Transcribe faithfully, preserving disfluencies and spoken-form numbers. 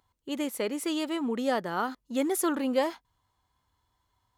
இதை சரி செய்யவே முடியாதா? என்ன சொல்றீங்க?